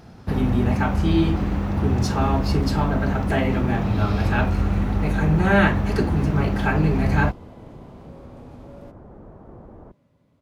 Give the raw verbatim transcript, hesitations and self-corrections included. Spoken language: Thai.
ยินดีนะครับที่คุณชอบชื่นชอบและประทับใจในโรงแรมของเรานะครับในครั้งหน้าถ้าเกิดคุณจะมาอีกครั้งหนึ่งนะครับ